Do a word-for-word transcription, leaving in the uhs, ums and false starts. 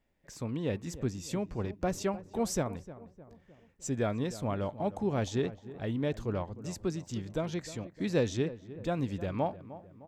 sont mis à disposition pour les patients concernés. Ces derniers sont alors encouragés à y mettre leur dispositif d'injection usagé, bien évidemment,